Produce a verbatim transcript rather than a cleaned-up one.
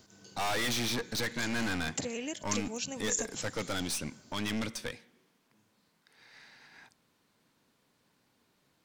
A Ježíš řekne, ne, ne, ne. Трейлер, тревожный вызов. Takhle to nemyslím. On je mrtvý.